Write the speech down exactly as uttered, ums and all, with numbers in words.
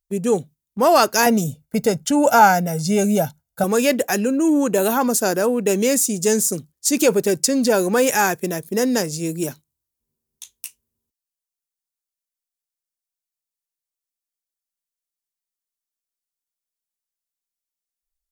Davido mawaƙa ne fitattu a Najeriya, kamar yadda Ali Nuhu da Rahama Sadau da Mercy Johnson suke fitattun jarumai a fina-finan Najeriya.